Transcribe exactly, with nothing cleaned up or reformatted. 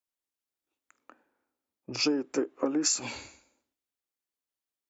джой ты алиса